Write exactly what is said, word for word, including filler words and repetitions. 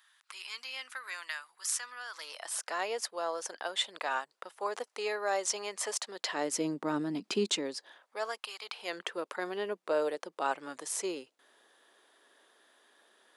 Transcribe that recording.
The Indian Varuna was similarly a sky as well as an ocean god before the theorizing and systematizing Brahmanic teachers relegated him to a permanent abode at the bottom of the sea.